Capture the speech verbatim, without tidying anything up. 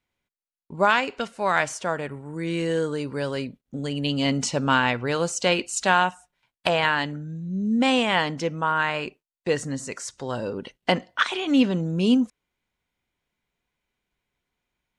right before I started really, really leaning into my real estate stuff. And man, did my business explode. And I didn't even mean